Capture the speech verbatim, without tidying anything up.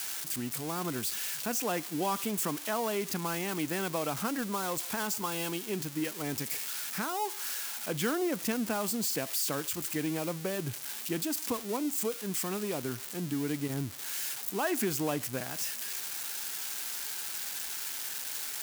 Three kilometers. That's like walking from L A to Miami, then about one hundred miles past Miami into the Atlantic. How? A journey of ten thousand steps starts with getting out of bed. You just put one foot in front of the other and do it again. Life is like that.